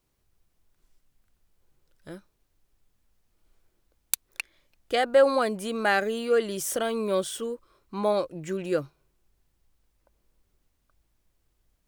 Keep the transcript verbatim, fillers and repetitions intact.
Kebe wandi Mario lisran nyosu mon Julio.